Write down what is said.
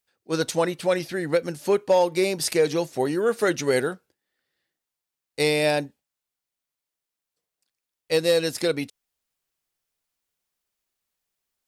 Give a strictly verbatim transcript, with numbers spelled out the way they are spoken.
With a twenty twenty-three Rittman football game schedule for your refrigerator. And, and then it's going to be